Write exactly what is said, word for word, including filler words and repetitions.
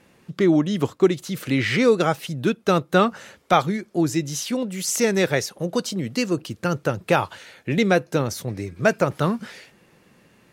au livre collectif Les Géographies de Tintin, paru aux éditions du C N R S. On continue d'évoquer Tintin car les matins sont des matintins.